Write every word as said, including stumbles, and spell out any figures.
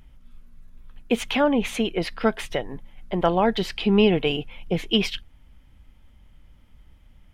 Its county seat is Crookston, and the largest community is East